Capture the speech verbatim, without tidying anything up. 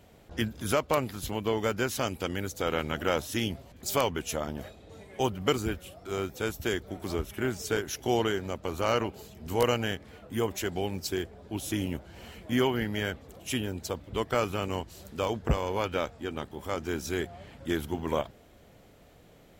I zapamtili smo od ovoga desanta ministara na grad Sinj sva obećanja. Od brze ceste Kukuzovac-Križice, škole na Pazaru, dvorane i opće bolnice u Sinju. I ovim je činjenica dokazano da uprava Vada, jednako H D Z, je izgubila